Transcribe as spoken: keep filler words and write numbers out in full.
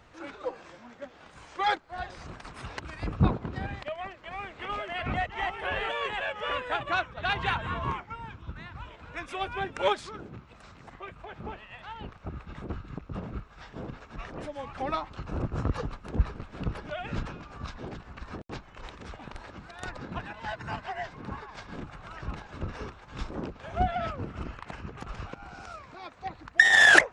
Towards me, push! Push, push, push! Come on, Connor!